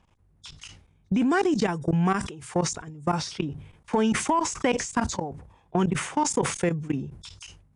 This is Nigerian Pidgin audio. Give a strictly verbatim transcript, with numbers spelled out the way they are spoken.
The manager go mark im first anniversary for im first tech startup on the first of February.